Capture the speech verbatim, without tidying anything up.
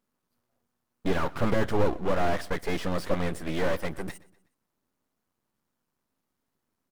you know, compared to what, what our expectation was coming into the year, I think that